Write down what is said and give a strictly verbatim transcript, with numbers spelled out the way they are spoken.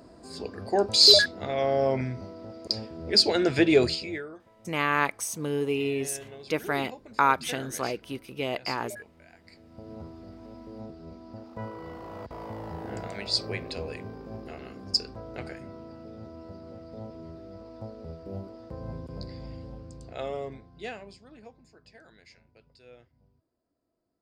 Floater corpse. Um, I guess we'll end the video here. Snacks, smoothies, different really options like you could get as... Uh, let me just wait until they... Oh no, that's it. Okay. Um, yeah, I was really hoping for a Terra mission, but, uh...